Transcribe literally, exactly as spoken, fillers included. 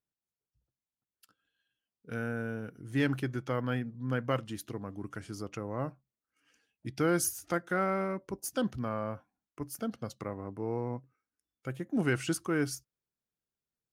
Wiem, kiedy ta naj, najbardziej stroma górka się zaczęła i to jest taka podstępna, podstępna sprawa, bo tak jak mówię, wszystko jest